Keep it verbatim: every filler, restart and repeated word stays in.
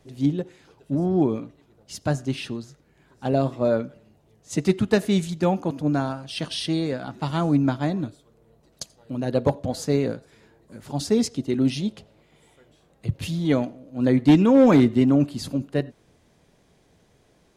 ville où euh, il se passe des choses. Alors, euh, c'était tout à fait évident quand on a cherché un parrain ou une marraine. On a d'abord pensé euh, français, ce qui était logique. Et puis, on, on a eu des noms, et des noms qui seront peut-être